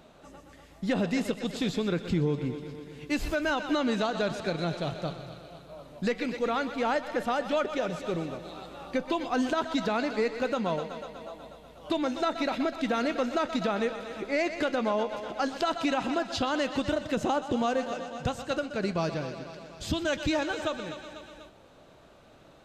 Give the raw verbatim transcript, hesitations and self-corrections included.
यह हदीस कुदसी सुन रखी होगी, इस पे मैं अपना मिजाज अर्ज करना चाहता हूं, लेकिन कुरान की आयत के साथ जोड़ के अर्ज करूंगा कि तुम अल्लाह की जानिब एक कदम आओ, तुम अल्लाह की रहमत की जानिब अल्लाह की जानिब एक कदम आओ, अल्लाह की रहमत शान कुदरत के साथ तुम्हारे दस कदम करीब आ जाएगी। सुन रखी है ना सबने?